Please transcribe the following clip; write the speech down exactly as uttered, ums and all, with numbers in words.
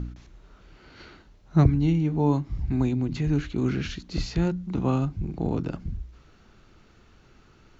а мне его моему дедушке уже шестьдесят два года